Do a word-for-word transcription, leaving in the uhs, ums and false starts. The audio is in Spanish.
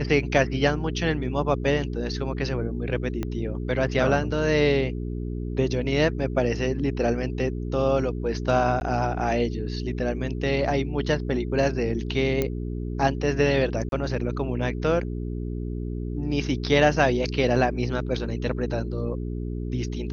se encasillan mucho en el mismo papel, entonces como que se vuelve muy repetitivo. Pero así claro. hablando de, de Johnny Depp, me parece literalmente todo lo opuesto a, a, a ellos. Literalmente hay muchas películas de él que antes de de verdad conocerlo como un actor, ni siquiera sabía que era la misma persona interpretando distintos